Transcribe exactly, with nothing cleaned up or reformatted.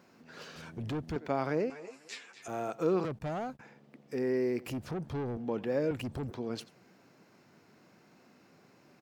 de préparer euh, un repas et qui prend pour modèle, qui prend pour